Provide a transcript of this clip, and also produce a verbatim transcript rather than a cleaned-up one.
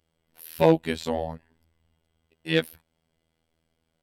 focus on. If